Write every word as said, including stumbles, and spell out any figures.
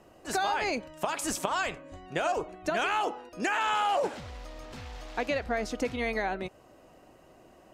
Fox is fine. Me. Fox is fine. No, Don't no, no! I get it, Price. You're taking your anger out of me.